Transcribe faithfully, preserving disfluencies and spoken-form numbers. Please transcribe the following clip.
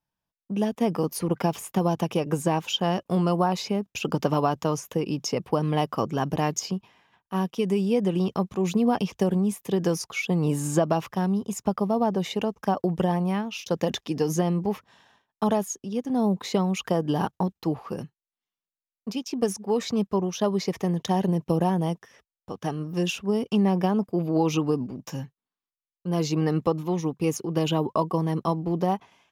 Dlatego córka wstała tak jak zawsze, umyła się, przygotowała tosty i ciepłe mleko dla braci, a kiedy jedli, opróżniła ich tornistry do skrzyni z zabawkami i spakowała do środka ubrania, szczoteczki do zębów oraz jedną książkę dla otuchy. Dzieci bezgłośnie poruszały się w ten czarny poranek, potem wyszły i na ganku włożyły buty. Na zimnym podwórzu pies uderzał ogonem o budę,